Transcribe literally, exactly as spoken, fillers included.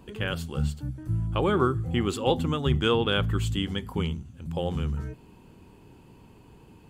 the cast list. However, he was ultimately billed after Steve McQueen and Paul Newman.